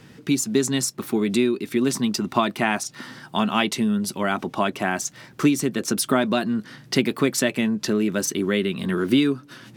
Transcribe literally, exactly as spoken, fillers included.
Piece of business before we do. If you're listening to the podcast on iTunes or Apple Podcasts, please hit that subscribe button. Take a quick second to leave us a rating and a review.